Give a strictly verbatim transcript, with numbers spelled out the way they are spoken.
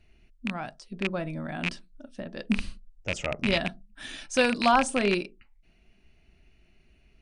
Right. So you'll be waiting around a fair bit. That's right. Yeah. So lastly,